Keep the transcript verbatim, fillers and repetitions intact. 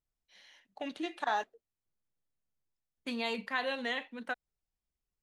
Complicado. Sim, aí o cara, né?